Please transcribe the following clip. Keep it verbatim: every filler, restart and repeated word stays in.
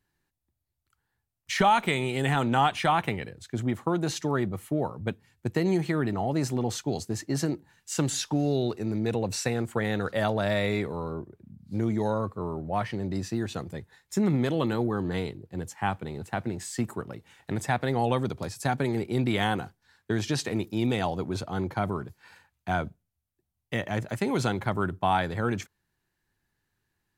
Shocking in how not shocking it is, because we've heard this story before, but but then you hear it in all these little schools. This isn't some school in the middle of San Fran or L A or New York or Washington, D C or something. It's in the middle of nowhere, Maine, and it's happening. And it's happening secretly, and it's happening all over the place. It's happening in Indiana. There's just an email that was uncovered. Uh, I, I think it was uncovered by the Heritage